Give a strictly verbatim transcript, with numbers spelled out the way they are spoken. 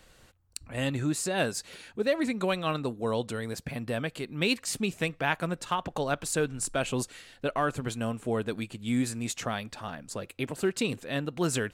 And who says, with everything going on in the world during this pandemic, it makes me think back on the topical episodes and specials that Arthur was known for that we could use in these trying times, like April thirteenth and the Blizzard,